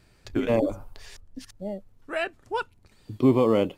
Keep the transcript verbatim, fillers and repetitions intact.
to yeah. it. Yeah. Red, what? Blue vote red.